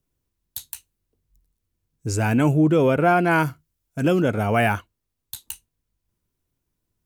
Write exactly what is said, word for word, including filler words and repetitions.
Zanen hudowar rana a launin rawaya.